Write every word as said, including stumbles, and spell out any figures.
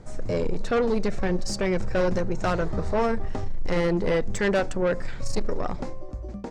A totally different string of code that we thought of before, and it turned out to work super well.